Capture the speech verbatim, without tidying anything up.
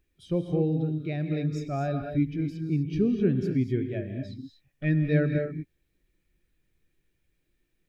so-called gambling style features in children's video games, and they're